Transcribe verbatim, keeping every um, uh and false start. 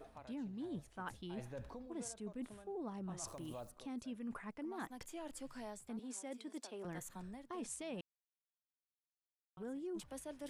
Dear me, thought he, what a stupid fool I must be. Can't even crack a nut. And he said to the tailor, I say, will you?